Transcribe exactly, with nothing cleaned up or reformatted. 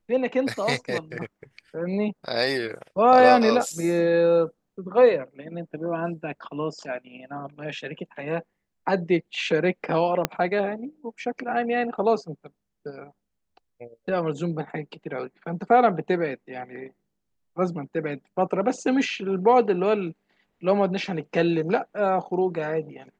فينك انت اصلا؟ فاهمني؟ ايوه. اه يعني لا، خلاص. بتتغير لان انت بيبقى عندك خلاص يعني نوعا ما شريكة حياة، حد تشاركها واقرب حاجة يعني. وبشكل عام يعني خلاص انت بتبقى ملزوم بحاجات كتير قوي، فانت فعلا بتبعد يعني. لازم تبعد فترة، بس مش البعد اللي هو ال- اللي هو ما قعدناش هنتكلم، لا آه، خروج عادي يعني.